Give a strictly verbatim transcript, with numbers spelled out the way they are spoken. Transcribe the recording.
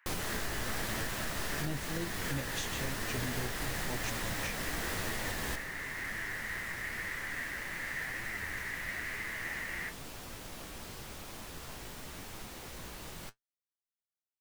Medley Mixture Jungle Hodgepodge.